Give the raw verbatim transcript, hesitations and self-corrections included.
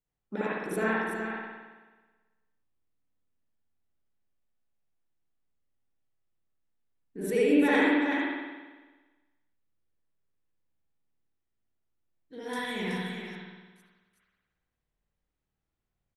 Bạc dạ. Dĩ vãng. Lai à.